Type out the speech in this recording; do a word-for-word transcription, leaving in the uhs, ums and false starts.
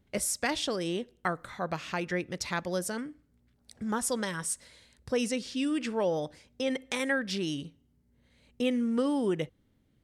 especially our carbohydrate metabolism. Muscle mass plays a huge role in energy, in mood,